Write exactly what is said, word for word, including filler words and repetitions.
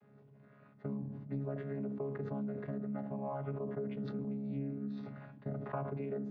So these letters are going to focus on the kind of the methodological approaches that we use to propagate